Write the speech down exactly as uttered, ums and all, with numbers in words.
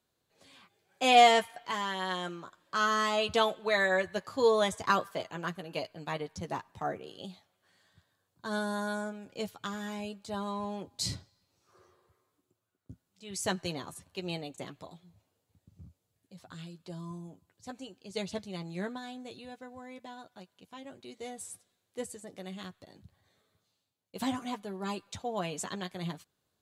If um, I don't wear the coolest outfit, I'm not going to get invited to that party. Um, if I don't do something else, give me an example. If I don't, something, is there something on your mind that you ever worry about? Like, if I don't do this, this isn't going to happen. If I don't have the right toys, I'm not going to have